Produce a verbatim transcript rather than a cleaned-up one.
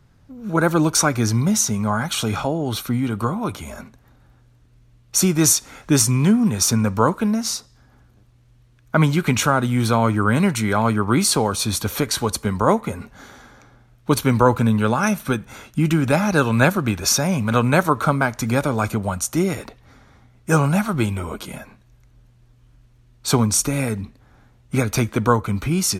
Whatever looks like is missing are actually holes for you to grow again. See, this, this newness in the brokenness, I mean, you can try to use all your energy, all your resources to fix what's been broken, what's been broken in your life, but you do that, it'll never be the same. It'll never come back together like it once did. It'll never be new again. So instead, you got to take the broken pieces